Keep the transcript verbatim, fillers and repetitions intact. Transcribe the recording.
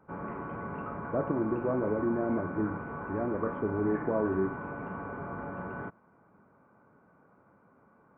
batondebwa nga balina amagezi era nga basobola okwawula